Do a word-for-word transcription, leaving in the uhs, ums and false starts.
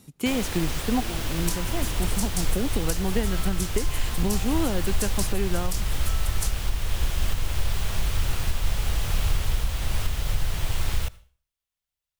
Est-ce que justement on est comme ça, est-ce qu'on s'en rend compte? On va demander à notre invité. Bonjour, euh, docteur François Lelord.